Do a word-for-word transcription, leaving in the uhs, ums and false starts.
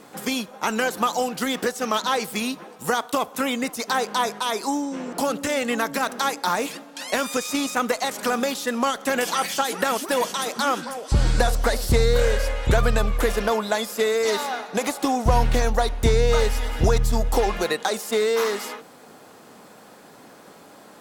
V, I nurse my own drip, it's in my I V. Wrapped up three nitty I, I, I, ooh. Containing, I got I, I. Emphasis, I'm the exclamation mark, turn it upside down, still I am. That's crisis, driving them crazy, no licenses. Niggas too wrong, can't write this. Way too cold with it, ISIS.